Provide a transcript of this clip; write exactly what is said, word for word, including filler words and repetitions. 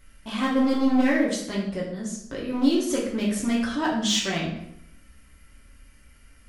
I haven't any nerves, thank goodness, but your music makes my cotton shrink.